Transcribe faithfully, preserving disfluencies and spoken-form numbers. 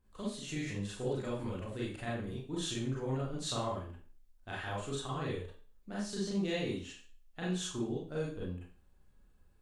Constitutions for the government of the Academy were soon drawn up and signed. A house was hired, masters engaged, and the school opened.